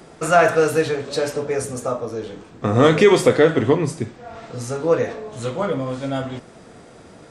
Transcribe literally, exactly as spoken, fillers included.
Знаете, кога здеше шестsto pedeset na stapa zdaj. Aha, kje boste, kaj v prihodnosti? Zagorje. Zagorje imamo zdaj najbližje.